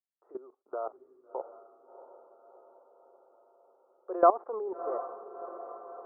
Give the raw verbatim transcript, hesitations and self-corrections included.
to the full. But it also means this.